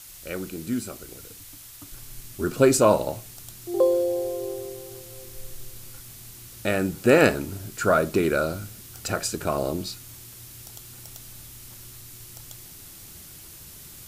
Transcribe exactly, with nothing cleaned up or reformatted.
and we can do something with it. Replace all, and then try data, text to columns.